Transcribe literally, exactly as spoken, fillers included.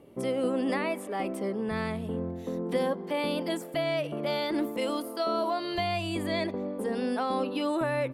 Do nights like tonight. The pain is fading, feels so amazing to know you hurt